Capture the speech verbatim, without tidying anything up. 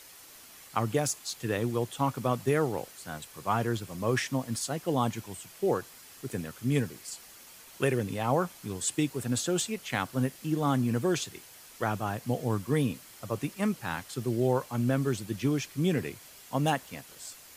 Our guests today will talk about their roles as providers of emotional and psychological support within their communities. Later in the hour, we will speak with an associate chaplain at Elon University, Rabbi Maor Green, about the impacts of the war on members of the Jewish community on that campus.